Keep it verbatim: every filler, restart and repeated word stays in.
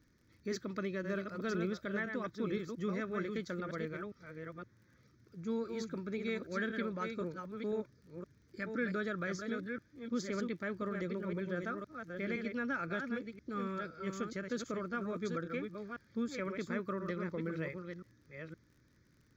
इस कंपनी के अंदर अगर निवेश करना है तो आपको रिस्क जो है वो लेके चलना पड़ेगा। जो इस कंपनी के ऑर्डर की मैं बात करूँ तो अप्रैल दो हज़ार बाईस में टू सेवेंटी फाइव करोड़ देखने को मिल रहा था। पहले कितना था, अगस्त में एक सौ छत्तीस करोड़ था, वो अभी बढ़ के टू सेवेंटी फाइव करोड़ देखने को मिल रहा है।